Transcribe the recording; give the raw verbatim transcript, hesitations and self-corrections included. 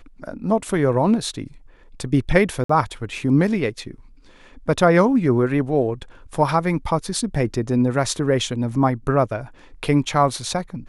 not for your honesty. To be paid for that would humiliate you. But I owe you a reward for having participated in the restoration of my brother, King Charles the Second.